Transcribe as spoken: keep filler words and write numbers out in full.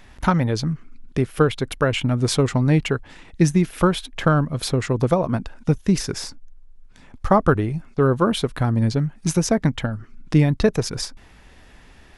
Communism, the first expression of the social nature, is the first term of social development, the thesis. Property, the reverse of communism, is the second term, the antithesis.